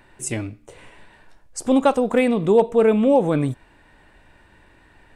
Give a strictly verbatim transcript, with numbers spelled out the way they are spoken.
Спонукати Україну до перемовин.